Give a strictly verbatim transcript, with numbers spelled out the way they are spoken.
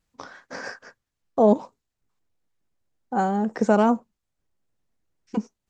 어. 아, 그 사람?